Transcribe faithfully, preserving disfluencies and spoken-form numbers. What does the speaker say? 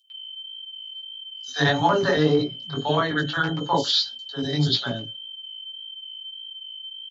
Then one day the boy returned the books to the Englishman.